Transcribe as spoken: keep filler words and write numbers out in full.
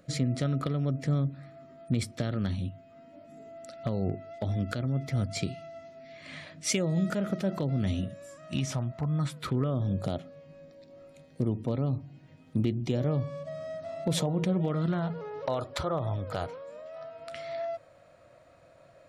सिंचन कले मध्य निस्तार नाही आ अहंकार मध्य अछि। से अहंकार कथा कहू नाही, ई संपूर्ण स्थूल अहंकार रूपर विद्यार और सबुठार बड़ है अर्थर अहंकार।